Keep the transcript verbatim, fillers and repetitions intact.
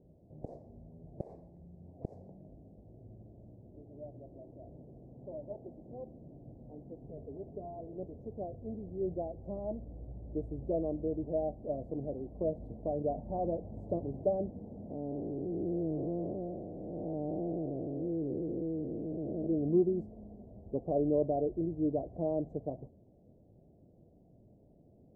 Up like that. So I hope that you help. I'm Chris Camp, the Whip Guy. Remember, check out indie gear dot com. This was done on their behalf. Uh, someone had a request to find out how that stunt was done. In the movies, they'll probably know about it. indie gear dot com. Check out the